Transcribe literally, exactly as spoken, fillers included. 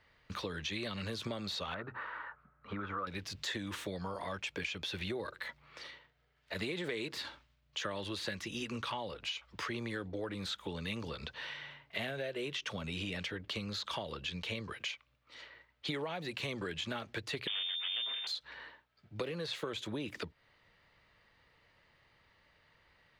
clergy. On his mom's side, he was related to two former archbishops of York. At the age of eight, Charles was sent to Eton College, a premier boarding school in England, and at age twenty, he entered King's College in Cambridge. He arrived at Cambridge not particularly, but in his first week, the